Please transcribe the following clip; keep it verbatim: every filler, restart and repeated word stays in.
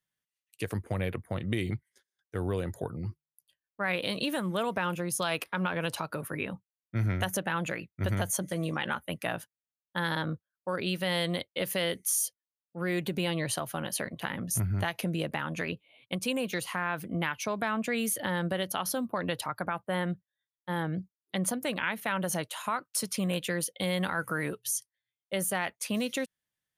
get from point A to point B. They're really important. Right. And even little boundaries like, I'm not going to talk over you. Mm-hmm. That's a boundary, but mm-hmm. that's something you might not think of. Um, or even if it's rude to be on your cell phone at certain times, mm-hmm. that can be a boundary. And teenagers have natural boundaries, um, but it's also important to talk about them. Um, and something I found as I talked to teenagers in our groups is that teenagers